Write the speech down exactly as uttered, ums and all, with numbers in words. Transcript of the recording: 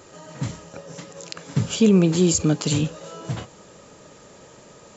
фильм иди и смотри